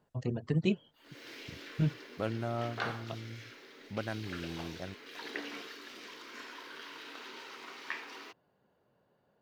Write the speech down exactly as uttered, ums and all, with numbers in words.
Thì mình tính tiếp. Ừm. Bên, ơ, bên bên anh thì anh